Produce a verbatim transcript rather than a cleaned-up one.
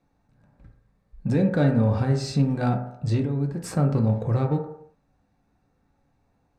前回の配信が G ログ 哲さんとのコラボ